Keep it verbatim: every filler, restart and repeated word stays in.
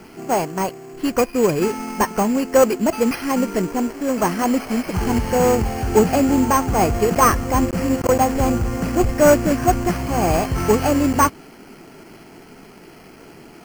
khỏe mạnh. Khi có tuổi, bạn có nguy cơ bị mất đến hai mươi phần trăm xương và hai mươi chín phần trăm cơ. Uống Elin ba khỏe chứa đạm canxi collagen, giúp cơ xương khớp chắc khỏe. Uống Elin ba